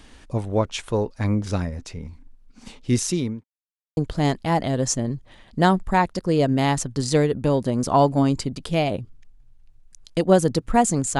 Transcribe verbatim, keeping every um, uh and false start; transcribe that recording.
of watchful anxiety. He seemed plant at Edison, now practically a mass of deserted buildings all going to decay. It was a depressing sight.